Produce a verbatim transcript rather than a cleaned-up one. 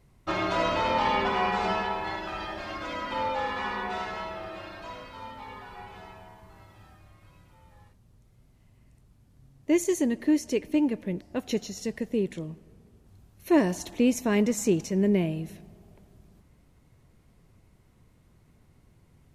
This is an acoustic fingerprint of Chichester Cathedral. First, please find a seat in the nave.